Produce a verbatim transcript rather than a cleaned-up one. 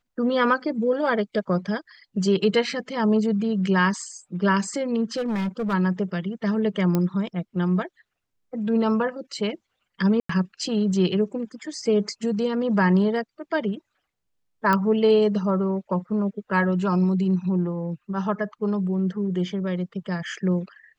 তুমি আমাকে বলো আরেকটা কথা, যে এটার সাথে আমি যদি গ্লাস গ্লাসের নিচের ম্যাটও বানাতে পারি তাহলে কেমন হয়, এক নাম্বার। আর দুই নাম্বার হচ্ছে, আমি ভাবছি যে এরকম কিছু সেট যদি আমি বানিয়ে রাখতে পারি, তাহলে ধরো কখনো কারো জন্মদিন হলো বা হঠাৎ কোনো বন্ধু দেশের বাইরে থেকে আসলো,